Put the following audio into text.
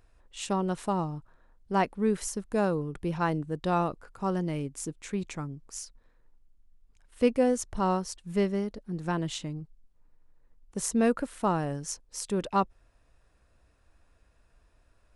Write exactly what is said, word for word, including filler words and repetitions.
shone afar, like roofs of gold behind the dark colonnades of tree trunks. Figures passed, vivid and vanishing. The smoke of fires stood up